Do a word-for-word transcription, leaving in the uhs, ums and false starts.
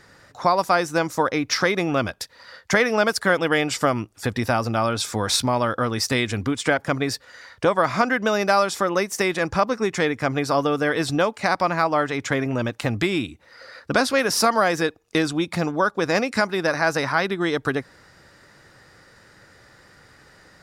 qualifies them for a trading limit. Trading limits currently range from fifty thousand dollars for smaller early-stage and bootstrap companies to over one hundred million dollars for late-stage and publicly traded companies, although there is no cap on how large a trading limit can be. The best way to summarize it is we can work with any company that has a high degree of predict.